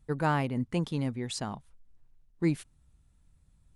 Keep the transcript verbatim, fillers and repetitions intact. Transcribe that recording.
your guide in thinking of yourself. Ref